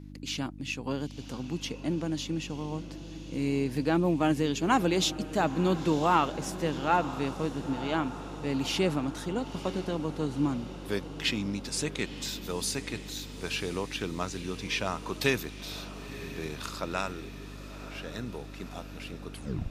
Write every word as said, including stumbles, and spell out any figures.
אישה משוררת בתרבות שאין בה נשים משוררות, וגם במובן הזה היא ראשונה, אבל יש איתה בנות דורר, אסתר רב ויכול להיות בת מרים ואלישבע, מתחילות פחות או יותר באותו זמן. וכשהיא מתעסקת ועוסקת בשאלות של מה זה להיות אישה, כותבת בחלל שאין בו כמעט נשים כותבות.